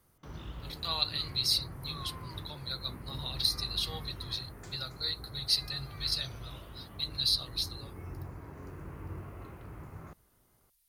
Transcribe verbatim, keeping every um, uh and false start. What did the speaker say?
Portaal N B C News dot com jagab nahaarstide soovitusi, mida kõik võiksid end pesema minnes arvestada.